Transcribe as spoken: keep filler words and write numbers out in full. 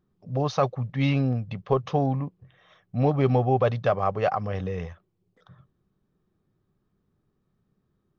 bo sa kutwing di-pothole mo boemo bo ba ditaba bo ya amoheleha.